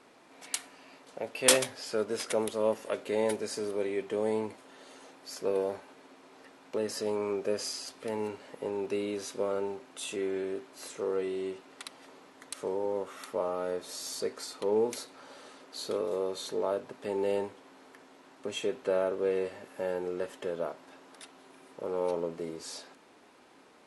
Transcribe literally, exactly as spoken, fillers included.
Okay, so this comes off again. This is what you're doing. So placing this pin in these one, two, three, four, five, six holes. So slide the pin in, push it that way, and lift it up on all of these.